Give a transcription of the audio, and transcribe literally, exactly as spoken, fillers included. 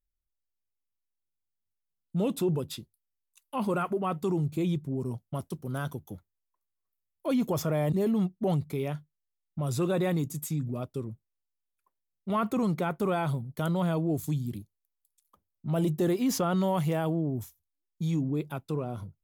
Ma otu ụbọchị, ọ hụrụ akpụkpọ atụrụ nke e yipụworo ma tụpụ n'akụkụ. O yikwasara ya n'elu mkpọ nke ya ma zọgharịa n'etiti igwe atụrụ. Nwa atụrụ nke atụrụ ahụ nke anụ ọhịa wolf yiri malitere iso anụ ọhịa wolf yi uwe atụrụ ahụ.